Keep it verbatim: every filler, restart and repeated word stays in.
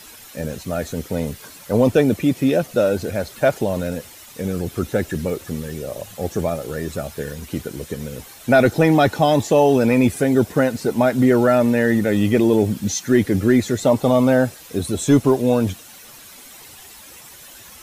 and it's nice and clean. And one thing the P T F does, it has Teflon in it, and it'll protect your boat from the uh, ultraviolet rays out there and keep it looking new. Now, to clean my console and any fingerprints that might be around there, you know, you get a little streak of grease or something on there, is the Super Orange